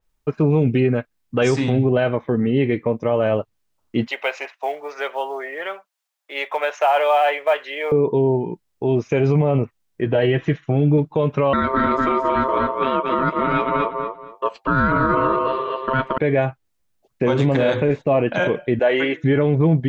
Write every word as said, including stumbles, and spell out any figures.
fosse um zumbi, né? Daí o fungo Sim. leva a formiga e controla ela. E tipo, esses fungos evoluíram e começaram a invadir o, o- os seres humanos. E daí esse fungo controla pegar seres Pode humanos. Essa é a crer. história, tipo. É, E daí viram um zumbi